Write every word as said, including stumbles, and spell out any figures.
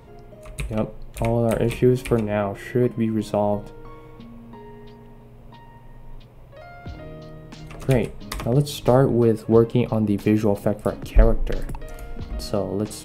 Yep, all our issues for now should be resolved. Great. Now let's start with working on the visual effect for our character. So let's